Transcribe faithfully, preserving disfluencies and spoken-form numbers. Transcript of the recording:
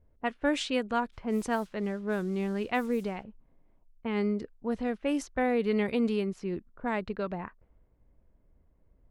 At first she had locked herself in her room nearly every day, and, with her face buried in her Indian suit, cried to go back.